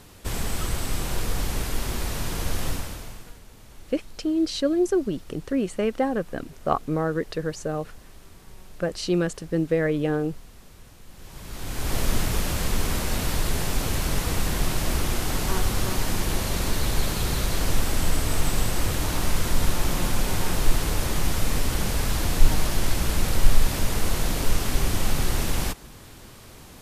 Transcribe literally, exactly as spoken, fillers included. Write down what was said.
Fifteen shillings a week and three saved out of them, thought Margaret to herself. But she must have been very young.